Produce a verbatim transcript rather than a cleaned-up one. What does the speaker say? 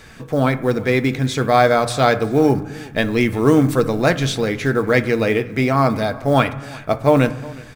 point where the baby can survive outside the womb and leave room for the legislature to regulate it beyond that point. Opponent